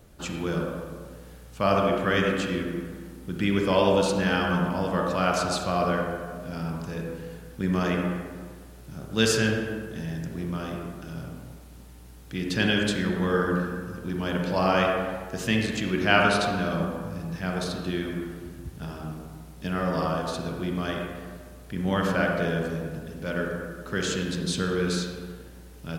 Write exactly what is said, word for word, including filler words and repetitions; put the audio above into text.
that you will. Father, we pray that you would be with all of us now and all of our classes, Father, um, that we might uh, listen and we might uh, be attentive to your word, that we might apply the things that you would have us to know and have us to do um, in our lives so that we might be more effective and, and better Christians in service uh,